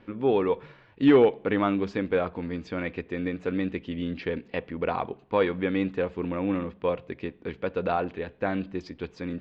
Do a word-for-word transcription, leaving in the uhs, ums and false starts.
il volo. Io rimango sempre della convinzione che tendenzialmente chi vince è più bravo. Poi ovviamente la Formula uno è uno sport che rispetto ad altri ha tante situazioni